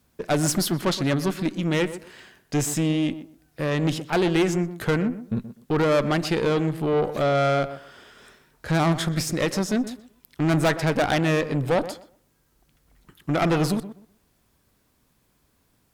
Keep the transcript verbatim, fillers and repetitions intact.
Also das müssen wir mir vorstellen, die haben so viele E-Mails, dass sie äh, nicht alle lesen können mhm. oder manche irgendwo, äh, keine Ahnung, schon ein bisschen älter sind. Und dann sagt halt der eine ein Wort und der andere sucht